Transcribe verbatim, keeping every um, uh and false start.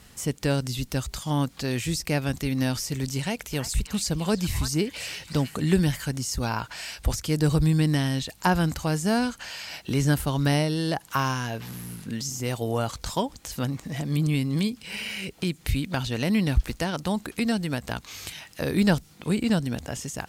sept heures, dix-huit heures trente jusqu'à vingt et une heures, c'est le direct. Et ensuite, nous sommes rediffusés, donc le mercredi soir. Pour ce qui est de remue-ménage, à vingt-trois heures, les informels à zéro heure trente, à minuit et demi. Et puis, Marjolaine, une heure plus tard, donc une heure du matin. Euh, une heure, oui, une heure du matin, c'est ça.